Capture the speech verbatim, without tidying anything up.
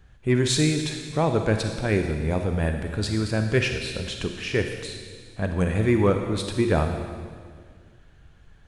He received rather better pay than the other men because he was ambitious and took shifts, and when heavy work was to be done,